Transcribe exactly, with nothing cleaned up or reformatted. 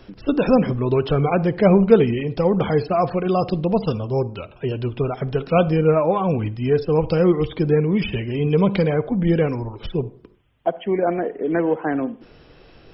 saddexdan xubnood oo jaamacadda ka howlgelayay inta u dhaxaysa afar ilaa toddoba sanadood ayaa doctor Cabdilqaadir oo aan weydiiyay sababta ay u cuskadeen uu sheegay in nimankani ay ku biireen urur cusub actually ana inagu waxaanu